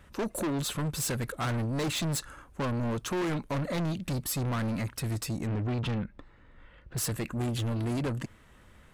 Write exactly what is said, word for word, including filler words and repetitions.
for calls from Pacific Island nations for a moratorium on any deep-sea mining activity in the region. Pacific Regional Lead of the